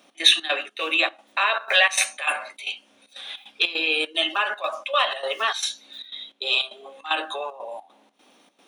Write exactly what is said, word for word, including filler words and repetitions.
es una victoria aplastante. Eh, en el marco actual, además, en un marco